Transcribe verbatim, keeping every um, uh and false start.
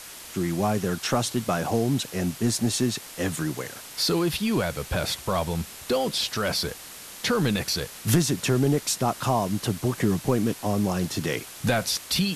Factory, why they're trusted by homes and businesses everywhere. So if you have a pest problem, don't stress it. Terminix it. Visit Terminix dot com to book your appointment online today. That's T